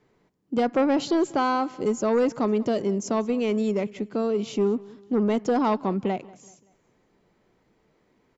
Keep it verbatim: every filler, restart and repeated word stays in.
Their professional staff is always committed in solving any electrical issue, no matter how complex.